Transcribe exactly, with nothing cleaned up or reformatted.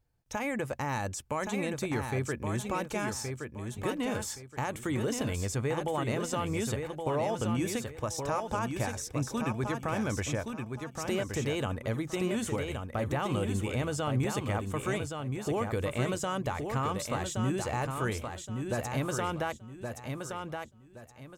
Tired of ads barging into your favorite news podcasts? Good news. Ad-free listening is available on Amazon Music for all the music plus top podcasts included with your Prime membership. Stay up to date on everything newsworthy by downloading the Amazon Music app for free. Or go to amazon dot com slash news ad free. That's Amazon. That's Amazon. That's Amazon.